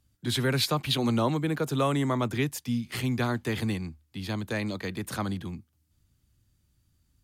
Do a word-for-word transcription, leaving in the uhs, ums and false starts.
Dus er werden stapjes ondernomen binnen Catalonië, maar Madrid die ging daar tegenin. Die zei meteen, oké, okay, dit gaan we niet doen.